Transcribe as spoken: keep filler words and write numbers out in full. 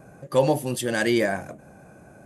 ¿Cómo funcionaría?